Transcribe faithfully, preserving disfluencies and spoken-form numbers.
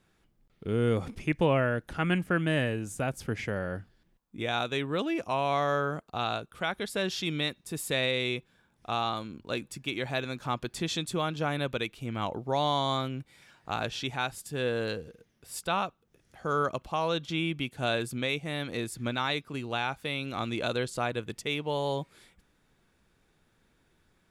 Ooh, people are coming for Miz, that's for sure. Yeah, they really are. Uh, Cracker says she meant to say, um, like, to get your head in the competition to Ongina, but it came out wrong. Uh, she has to stop her apology because Mayhem is maniacally laughing on the other side of the table.